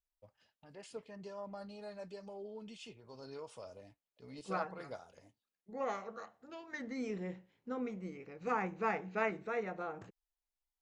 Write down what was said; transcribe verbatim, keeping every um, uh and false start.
Adesso che andiamo a Manila e ne abbiamo undici, che cosa devo fare? Devo iniziare a Guarda, pregare. guarda, non mi dire, non mi dire, vai, vai, vai, vai avanti.